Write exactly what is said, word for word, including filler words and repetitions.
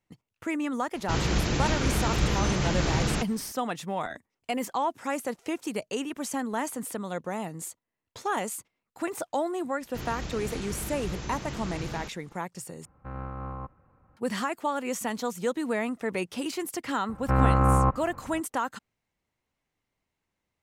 premium luggage options, buttery soft Italian leather bags, and so much more. And is all priced at fifty to eighty percent less than similar brands. Plus, Quince only works with factories that use safe and ethical manufacturing practices. With high-quality essentials you'll be wearing for vacations to come with Quince. Go to quince dot com.